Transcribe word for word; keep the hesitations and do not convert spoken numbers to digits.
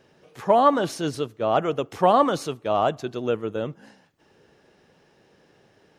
promises of God, or the promise of God to deliver them,